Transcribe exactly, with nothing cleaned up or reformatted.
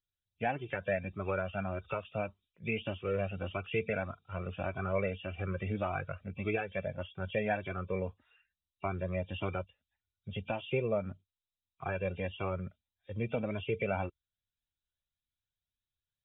jälkikäteen nyt me voidaan sanoa, että kaksituhattaviisitoista yhdeksäntoista vaikka Sipilän hallituksen aikana oli itse asiassa hemmetin hyvä aika. Nyt niin kuin jälkikäteen katsotaan, että sen jälkeen on tullut pandemiat ja sodat. Sitten taas silloin ajateltiin, että, se on, että nyt on tämmöinen Sipilän